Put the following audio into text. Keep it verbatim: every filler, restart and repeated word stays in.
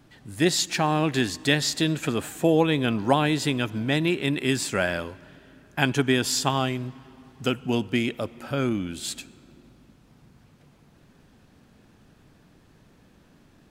This child is destined for the falling and rising of many in Israel, and to be a sign that will be opposed.